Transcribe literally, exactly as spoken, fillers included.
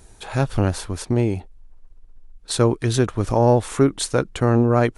It happeneth with me. So is it with all fruits that turn ripe.